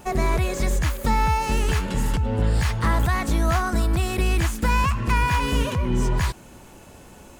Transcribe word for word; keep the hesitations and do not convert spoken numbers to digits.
That is just a phase. I thought you only needed a space.